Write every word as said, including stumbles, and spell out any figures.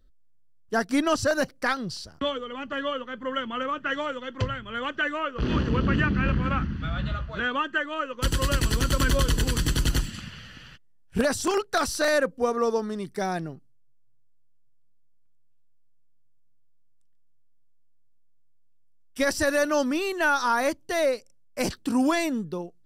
Y aquí no se descansa. Gordo, levanta el gordo, que hay problema. Levanta el gordo, que hay problema. Levanta el gordo, tuyo. Voy para allá, cállate para atrás. Me baña la puerta. Levanta el gordo, que hay problema. Levántame el gordo, tuyo. Resulta ser, pueblo dominicano, que se denomina a este estruendo